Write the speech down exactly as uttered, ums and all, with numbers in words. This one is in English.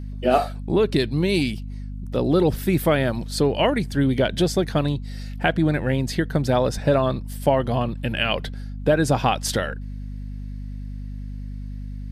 Yeah. Look at me, the little thief I am. So already three, we got Just Like Honey, Happy When It Rains, Here Comes Alice, Head On, Far Gone, and Out. That is a hot start.